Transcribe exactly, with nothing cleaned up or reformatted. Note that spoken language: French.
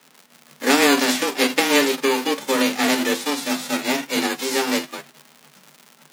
L'orientation est périodiquement contrôlée à l'aide de senseurs solaires et d'un viseur d'étoile.